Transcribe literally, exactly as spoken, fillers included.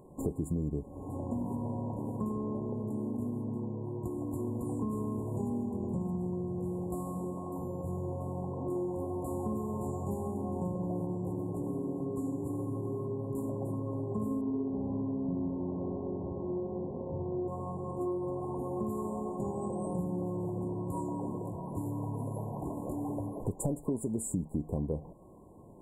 that is needed. The tentacles of the sea cucumber